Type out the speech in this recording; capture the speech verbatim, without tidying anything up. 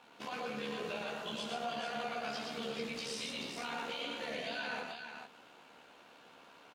Pode perguntar, vamos trabalhar agora nas tecnologias de ensino para entregar